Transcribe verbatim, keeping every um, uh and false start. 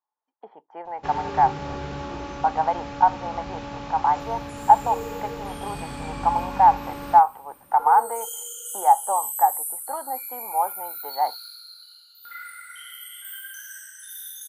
Эффективные коммуникации. Поговорим о взаимодействии в команде, о том, с какими трудностями в коммуникации сталкиваются команды и о том, как этих трудностей можно избежать.